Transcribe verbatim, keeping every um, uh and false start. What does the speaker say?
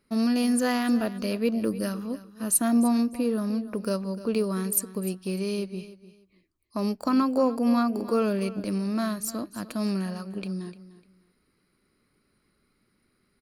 Omulenzi ayambadde ebiddugavu asamba omupiira omuddugavu oguli wansi ku bigere bye. Omukono gwe ogumu agugololedde mu maaso ate omulala guli mabega.